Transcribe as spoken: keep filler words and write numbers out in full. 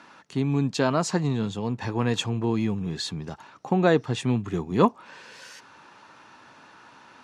긴 문자나 사진 전송은 백 원의 정보 이용료였습니다. 콩 가입하시면 무료고요.